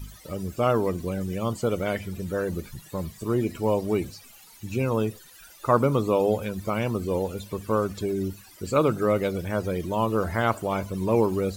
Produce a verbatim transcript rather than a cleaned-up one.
of the thyroid gland, the onset of action can vary from three to twelve weeks. Generally, carbimazole and thiamazole is preferred to this other drug as it has a longer half-life and lower risk